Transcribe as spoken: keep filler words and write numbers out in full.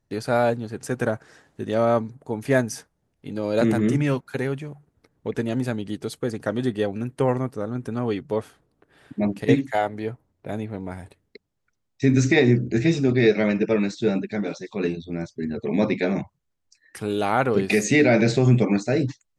diez años, etcétera, tenía confianza y no era tan Ujú. tímido, creo yo. O tenía mis amiguitos, pues en cambio llegué a un entorno totalmente nuevo y bof, No, qué sí. cambio, tan hijo de madre. Sientes que, es que siento que realmente para un estudiante cambiarse de colegio es una experiencia traumática, ¿no? Claro, Porque es, sí, realmente todo su entorno está ahí.